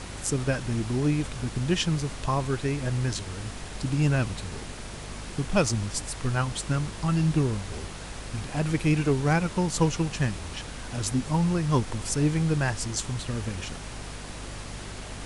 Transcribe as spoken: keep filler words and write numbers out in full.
so that they believed the conditions of poverty and misery to be inevitable. The pessimists pronounced them unendurable and advocated a radical social change as the only hope of saving the masses from starvation.